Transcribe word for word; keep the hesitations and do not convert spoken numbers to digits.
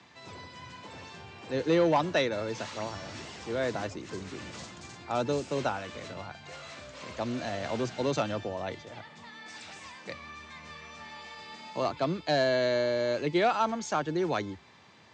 你你要揾地雷去食咯，係啊！如果你大時斷劍嘅話，啊都都大力嘅都係。咁誒、呃，我都我都上咗過啦，而且係。Okay. 好啦，咁誒、呃，你記得啱啱殺咗啲維